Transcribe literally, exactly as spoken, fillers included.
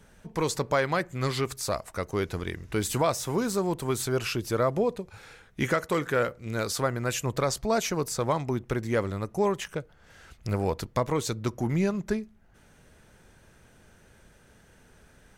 просто поймать на живца в какое-то время. То есть вас вызовут, вы совершите работу, и как только с вами начнут расплачиваться, вам будет предъявлена корочка, вот, попросят документы.